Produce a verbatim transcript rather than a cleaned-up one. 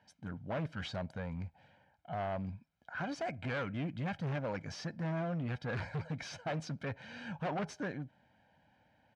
their wife or something. Um, how does that go? Do you do you have to have a, like a sit down? Do you have to like sign some? What's the